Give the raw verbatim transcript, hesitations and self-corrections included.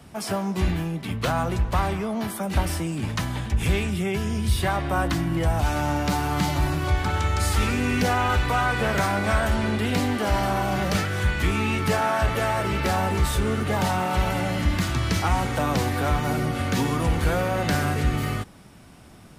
Sembunyi di balik payung fantasi. Hey hey, siapa dia? Siapa gerangan dinda? Bidadari dari surga, ataukah burung kenari?